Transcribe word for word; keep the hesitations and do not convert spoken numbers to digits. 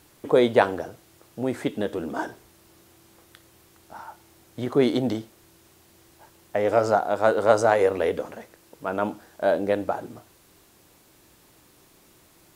koy jàngal muy fitnatul maal waaw yi koy indi ay raza razair lay doon rek maanaam ngeen baal ma